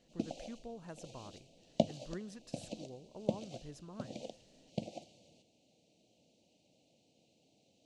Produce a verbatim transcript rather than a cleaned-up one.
for the pupil has a body, and brings it to school along with his mind.